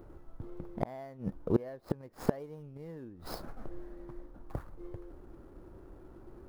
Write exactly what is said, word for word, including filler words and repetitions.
And we have some exciting news.